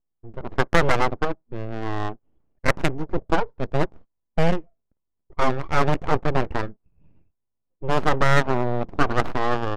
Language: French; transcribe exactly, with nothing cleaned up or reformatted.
Donc, c'est pas maladroit, mais après beaucoup de temps, peut-être, elle, avec un peu d'alcool. Dans un bar ou trois brasseurs,